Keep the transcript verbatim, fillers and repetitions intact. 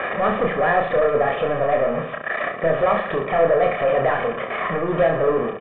Once this wild story about him and the Netherlands, there's lots to tell Alexei about it, and we don't believe it.